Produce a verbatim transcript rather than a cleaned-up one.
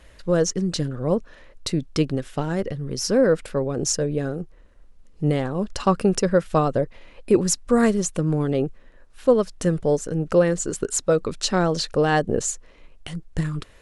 was, in general, too dignified and reserved for one so young. Now, talking to her father, it was bright as the morning, full of dimples and glances that spoke of childish gladness, and bound